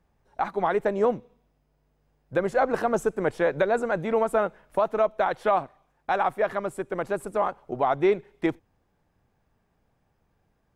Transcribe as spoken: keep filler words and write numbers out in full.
احكم عليه تاني يوم؟ ده مش قبل خمس ست ماتشات، ده لازم اديله مثلا فتره بتاعت شهر العب فيها خمس ست ماتشات ست وبعدين تبقى